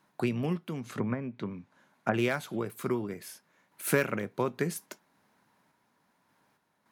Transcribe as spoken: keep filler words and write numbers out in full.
qui multum frumentum aliasque fruges ferre potest?